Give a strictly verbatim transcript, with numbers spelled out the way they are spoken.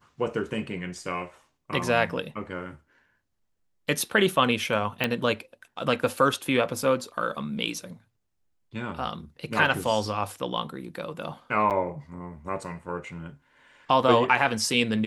what they're thinking and stuff. Um, Exactly. okay. It's a pretty funny show, and it like like the first few episodes are amazing. Yeah. Um, it No, kind of falls because off the longer you go, though. oh, well, that's unfortunate. But Although you, I haven't seen the